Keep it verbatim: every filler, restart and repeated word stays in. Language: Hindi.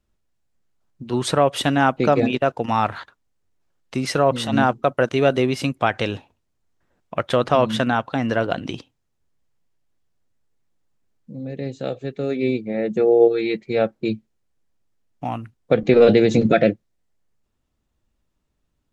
दूसरा ऑप्शन है आपका ठीक है। मीरा कुमार। तीसरा ऑप्शन है हम्म। आपका प्रतिभा देवी सिंह पाटिल। और चौथा हम्म। ऑप्शन है आपका इंदिरा गांधी। मेरे हिसाब से तो यही है जो ये थी आपकी कौन? प्रतिभा देवी सिंह पाटिल।